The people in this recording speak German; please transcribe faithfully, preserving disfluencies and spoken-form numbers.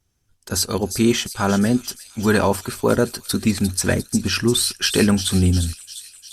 Das Europäische Parlament wurde aufgefordert, zu diesem zweiten Beschluss Stellung zu nehmen.